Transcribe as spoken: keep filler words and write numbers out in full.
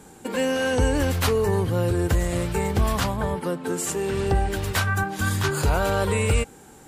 दिल को भर देंगे मोहब्बत से खाली